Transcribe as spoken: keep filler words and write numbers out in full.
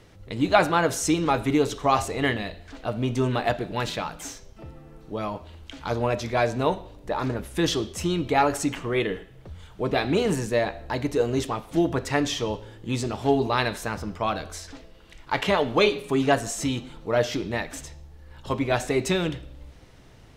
And you guys might have seen my videos across the internet of me doing my epic one-shots. Well, I just want to let you guys know that I'm an official Team Galaxy creator. What that means is that I get to unleash my full potential using a whole line of Samsung products. I can't wait for you guys to see what I shoot next. Hope you guys stay tuned.